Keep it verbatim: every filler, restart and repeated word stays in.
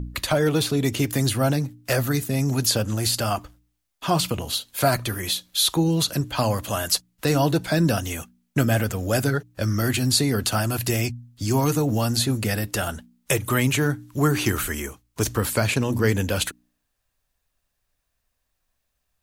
tirelessly to keep things running, everything would suddenly stop. Hospitals, factories, schools, and power plants, they all depend on you. No matter the weather, emergency, or time of day, you're the ones who get it done. At Grainger, we're here for you with professional-grade industrial